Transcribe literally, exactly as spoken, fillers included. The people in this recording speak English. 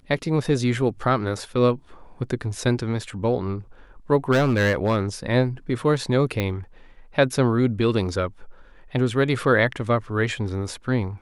Acting with his usual promptness, Philip, with the consent of Mister Bolton, broke ground there at once, and, before snow came, had some rude buildings up, and was ready for active operations in the spring.